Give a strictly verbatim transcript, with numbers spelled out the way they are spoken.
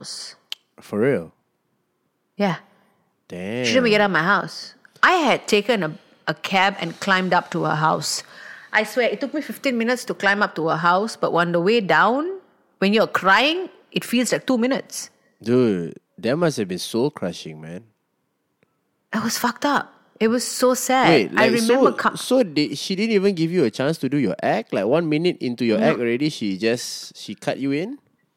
For real? Yeah. Damn. She didn't get out of my house. I had taken a, a cab and climbed up to her house. I swear, it took me fifteen minutes to climb up to her house, but on the way down, when you're crying, it feels like two minutes. Dude, that must have been soul-crushing, man. It was fucked up. It was so sad. Wait, like, I remember... So, com- so did, she didn't even give you a chance to do your act? Like one minute into your no. act already, she just... She cut you in?